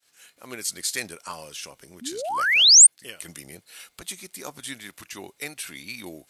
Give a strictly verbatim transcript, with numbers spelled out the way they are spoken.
I mean, it's an extended hours shopping, which is lekker, yeah. convenient. But you get the opportunity to put your entry, your